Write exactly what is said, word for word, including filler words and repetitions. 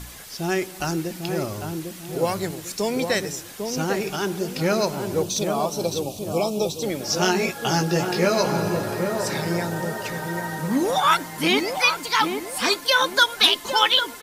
お揚げも布団みたいです。ろく種の合わせだしもブランド七味もサイアンドキョウ。うわ、全然違う。最強どん兵衛降臨。